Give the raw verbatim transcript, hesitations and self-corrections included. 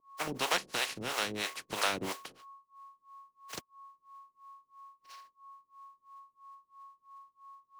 Mudou bastante, né? Lá em, tipo, Naruto.